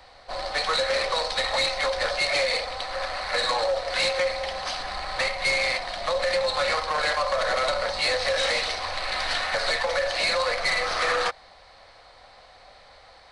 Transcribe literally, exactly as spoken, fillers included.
de quell'evento de juicio que así me, me lo dice, de que no tenemos mayor problema para ganar la presidencia de México. Estoy convencido de que